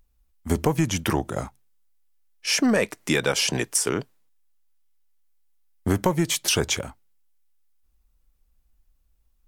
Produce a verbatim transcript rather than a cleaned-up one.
Wypowiedź druga. Schmeckt dir das Schnitzel? Wypowiedź trzecia.